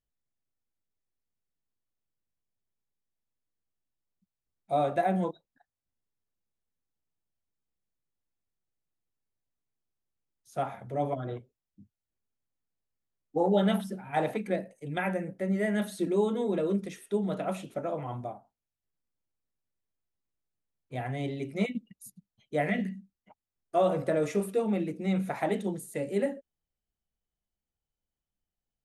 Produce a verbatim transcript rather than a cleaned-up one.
اه ده انه. صح، برافو عليك. وهو نفس على فكرة المعدن التاني ده نفس لونه، ولو انت شفتهم ما تعرفش تفرقهم عن بعض. يعني الاتنين، يعني انت، اه انت لو شفتهم الاتنين في حالتهم السائلة.